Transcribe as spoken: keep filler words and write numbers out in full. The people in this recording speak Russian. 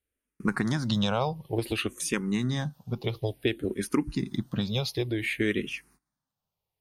Наконец генерал, выслушав все мнения, вытряхнул пепел из трубки и произнес следующую речь.